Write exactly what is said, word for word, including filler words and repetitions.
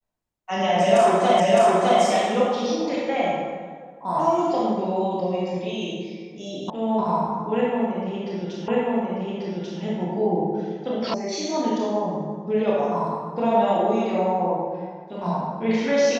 내가 볼 때 내가 볼 때 진짜 이렇게 힘들 때 어, 하루 정도 너희들이 이 좀 어, 오랜만에 데이트도 좀 오랜만에 데이트도 좀 해 보고 좀 다시 시선을 좀 돌려봐. 어, 그러면 오히려 좀 어. 리프레시